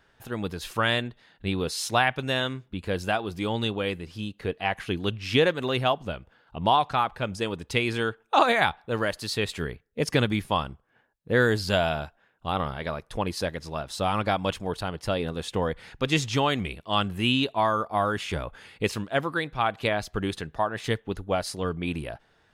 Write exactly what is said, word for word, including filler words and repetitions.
bathroom with his friend, and he was slapping them because that was the only way that he could actually legitimately help them. A mall cop comes in with a taser. Oh, yeah, the rest is history. It's going to be fun. There's, uh, I don't know, I got like twenty seconds left, so I don't got much more time to tell you another story. But just join me on The R R Show. It's from Evergreen Podcast, produced in partnership with Wessler Media.